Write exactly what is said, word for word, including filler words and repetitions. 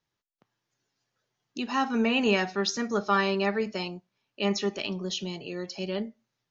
“You have a mania for simplifying everything,” answered the Englishman, irritated.